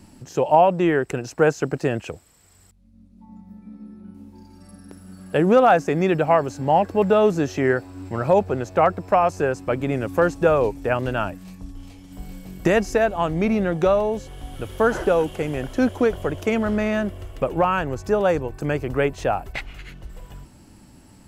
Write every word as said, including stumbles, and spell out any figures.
so all deer can express their potential. They realized they needed to harvest multiple does this year and were hoping to start the process by getting the first doe down tonight. Dead set on meeting their goals, the first doe came in too quick for the cameraman, but Ryan was still able to make a great shot.